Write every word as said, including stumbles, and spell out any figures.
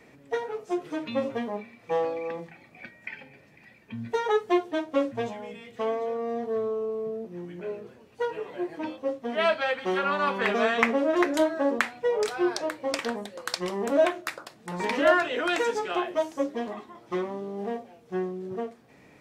Yeah, baby, get on up here, man. Right. Security, who is this guy?